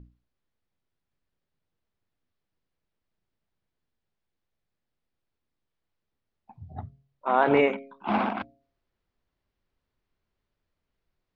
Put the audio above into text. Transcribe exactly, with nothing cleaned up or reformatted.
हाँ नहीं।